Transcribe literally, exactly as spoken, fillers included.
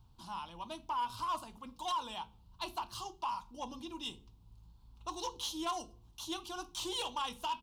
หาอะไรวะแม่งปลาข้าวใส่กูเป็นก้อนเลยอะไอสัตว์เข้าปากกูมึงคิดดูดิแล้วกูต้องเคี้ยวเคี้ยวเคี้ยวแล้วขี้ออกมาไอสัตว์